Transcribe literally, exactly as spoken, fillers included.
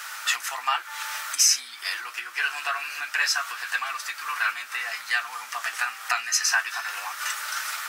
formal, y si eh, lo que yo quiero es montar una empresa, pues el tema de los títulos realmente ahí ya no es un papel tan, tan necesario y tan relevante.